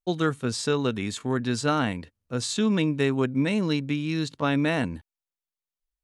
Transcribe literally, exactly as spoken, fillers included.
older facilities were designed, assuming they would mainly be used by men.